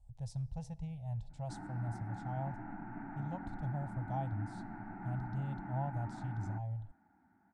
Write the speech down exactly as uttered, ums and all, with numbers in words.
With the simplicity and trustfulness of a child, he looked to her for guidance, and did all that she desired.